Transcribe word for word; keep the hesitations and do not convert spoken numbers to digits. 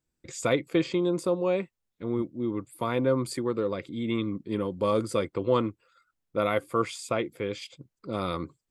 sight fishing in some way, and we, we would find them, see where they're like eating, you know, bugs. Like the one that I first sight fished, um,